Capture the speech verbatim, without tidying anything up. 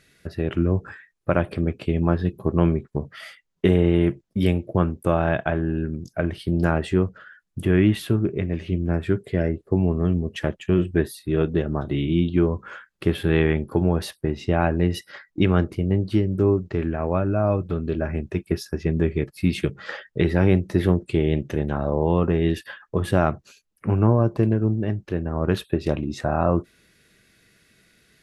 hacerlo para que me quede más económico. Eh, y en cuanto a- al, al gimnasio, yo he visto en el gimnasio que hay como unos muchachos vestidos de amarillo, que se ven como especiales y mantienen yendo de lado a lado donde la gente que está haciendo ejercicio. Esa gente son que entrenadores, o sea, uno va a tener un entrenador especializado.